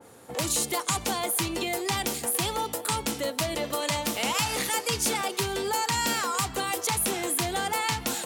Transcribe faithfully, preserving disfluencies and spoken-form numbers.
Uchta opa singillar sevib qopti bir bola. Ey Xadicha gullala, opachasi zilola,